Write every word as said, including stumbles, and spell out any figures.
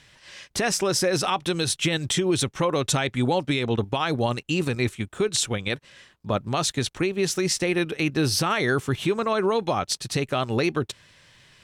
Tesla says Optimus Gen two is a prototype. You won't be able to buy one even if you could swing it. But Musk has previously stated a desire for humanoid robots to take on labor.